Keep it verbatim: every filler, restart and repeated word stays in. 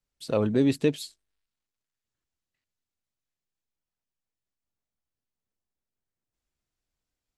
او البيبي ستيبس.